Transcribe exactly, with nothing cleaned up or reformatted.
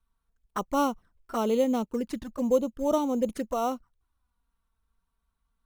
அப்பா, காலைல நான் குளிச்சுட்டு இருக்கும்போது பூரான் வந்துடுச்சுப்பா.